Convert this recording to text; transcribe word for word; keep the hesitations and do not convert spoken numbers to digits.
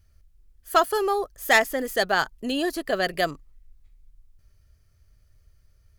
ఫఫమౌ శాసనసభ నియోజకవర్గం